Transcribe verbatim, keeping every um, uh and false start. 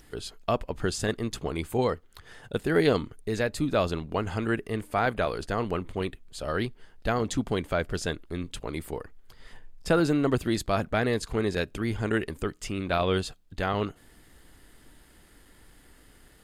up a percent in twenty-four. Ethereum is at two thousand one hundred five dollars, down one point, sorry, down two point five percent in twenty-four. Tether's in the number three spot. Binance Coin is at three hundred thirteen dollars, down